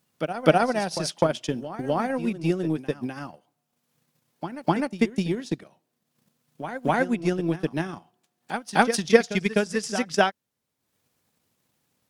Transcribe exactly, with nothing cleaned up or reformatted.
But I would, but ask, I would ask this question, why are, why are we dealing with it now? Why not, why not fifty years ago? Why are we, why are we dealing with it now? I would suggest, I would suggest to you because this is exactly